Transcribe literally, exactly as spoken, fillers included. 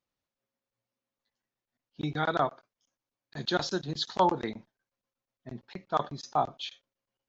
He got up, adjusted his clothing, and picked up his pouch.